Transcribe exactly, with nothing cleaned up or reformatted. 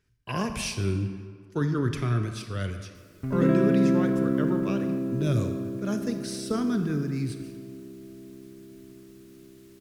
option for your retirement strategy. Are annuities right for everybody? No. But I think some annuities